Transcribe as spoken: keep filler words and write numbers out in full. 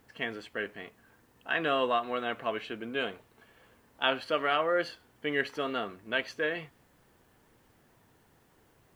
cans of spray paint. I know a lot more than I probably should have been doing. After several hours, fingers still numb. Next day,